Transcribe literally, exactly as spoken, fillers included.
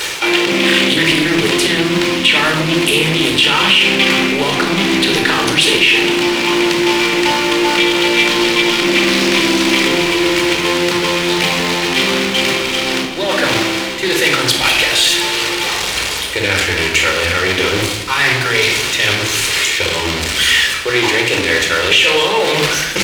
You're here with Tim, Charlie, Andy, and Josh. Welcome to the conversation. Good afternoon, Charlie. How are you doing? I'm great, Tim. Shalom. What are you drinking there, Charlie? Shalom.